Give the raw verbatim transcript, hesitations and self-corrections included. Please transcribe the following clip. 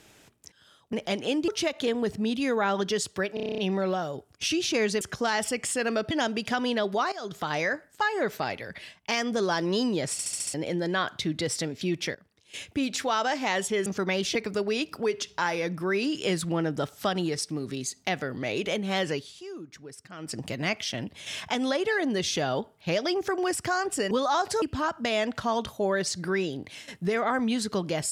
And Indie check in with meteorologist Brittany Merlot. She shares its classic cinema pin on becoming a wildfire firefighter and the La Niña in the not-too-distant future. Pete Schwaba has his information of the week, which I agree is one of the funniest movies ever made and has a huge Wisconsin connection. And later in the show, hailing from Wisconsin, will also be a pop band called Horace Green. There are musical guests